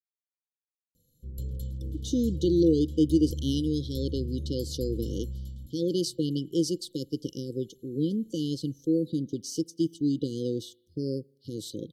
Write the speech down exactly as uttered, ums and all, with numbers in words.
To Deloitte, they do this annual holiday retail survey. Holiday spending is expected to average one thousand four hundred sixty-three dollars per household.